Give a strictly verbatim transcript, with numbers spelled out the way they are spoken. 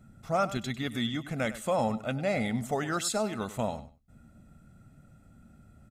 Prompted to give the Uconnect phone a name for your cellular phone.